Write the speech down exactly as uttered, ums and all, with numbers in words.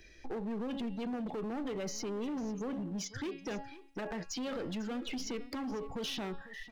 au bureau du démembrement de la C E N I au niveau du district à partir du vingt-huit septembre prochain.